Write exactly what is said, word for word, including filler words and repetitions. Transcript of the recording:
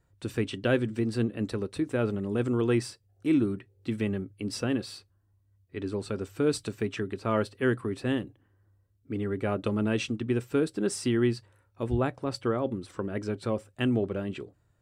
to feature David Vincent until a two thousand eleven release, Illud Divinum Insanus. It is also the first to feature guitarist Eric Rutan. Many regard Domination to be the first in a series of lackluster albums from Azathoth and Morbid Angel.